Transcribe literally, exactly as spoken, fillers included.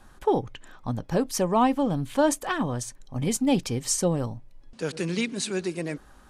Port on the Pope's arrival and first hours on his native soil.